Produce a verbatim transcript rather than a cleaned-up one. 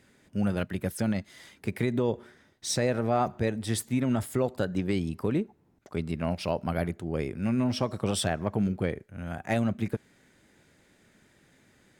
una dell'applicazione che credo serva per gestire una flotta di veicoli, quindi non so, magari tu hai, non, non so che cosa serva, comunque eh, è un'applicazione